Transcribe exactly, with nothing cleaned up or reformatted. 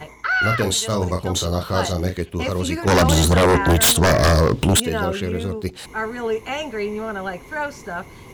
na ten stav, v akom sa nachádzame, keď tu hrozí kolaps zdravotníctva a plus tie ďalšie rezorty.